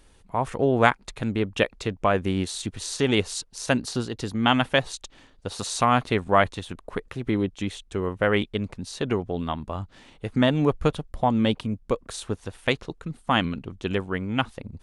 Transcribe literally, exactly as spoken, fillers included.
After all that can be objected by these supercilious censors, it is manifest the society of writers would quickly be reduced to a very inconsiderable number if men were put upon making books with the fatal confinement of delivering nothing